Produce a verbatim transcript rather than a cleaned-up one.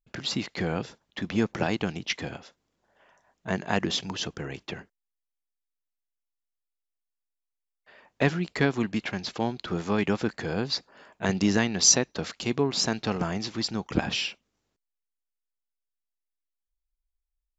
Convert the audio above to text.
impulsive curve to be applied on each curve, and add a smooth operator. Every curve will be transformed to avoid other curves and design a set of cable center lines with no clash.